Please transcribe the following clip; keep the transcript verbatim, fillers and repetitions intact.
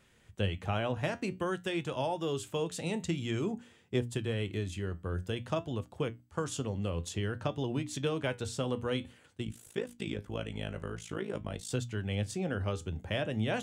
Kyle, happy birthday to all those folks and to you if today is your birthday. Couple of quick personal notes here. A couple of weeks ago, got to celebrate the fiftieth wedding anniversary of my sister Nancy and her husband Pat, and yes,